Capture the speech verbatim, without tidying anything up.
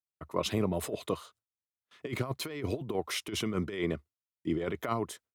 Ik was helemaal vochtig. Ik had twee hotdogs tussen mijn benen. Die werden koud.